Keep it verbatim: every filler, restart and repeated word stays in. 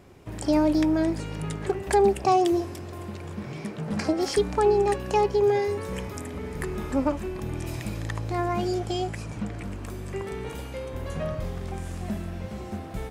ております。フックみたいに鍵しっぽになっております。かわいいです。